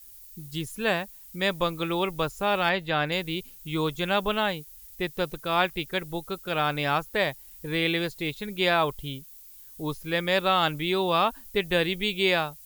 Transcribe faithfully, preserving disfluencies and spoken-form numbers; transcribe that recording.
जिसलै में बैंगलोर बस्सा राहें जाने दी योजना बनाई ते तत्काल टिकट बुक कराने आस्तै रेलवे स्टेशन गेआ उठी, उसलै में र्‌हान बी होआ ते डरी बी गेआ।